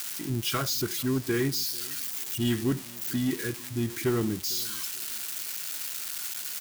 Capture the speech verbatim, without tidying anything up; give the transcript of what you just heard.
in just a few days he would be at the pyramids.